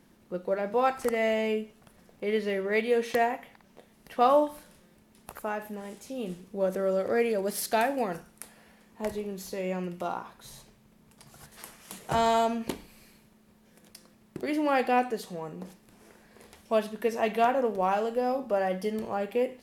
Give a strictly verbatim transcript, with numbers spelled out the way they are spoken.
Look what I bought today. It is a Radio Shack twelve five nineteen Weather Alert Radio with Skywarn, as you can see on the box. Um, the reason why I got this one was because I got it a while ago, but I didn't like it,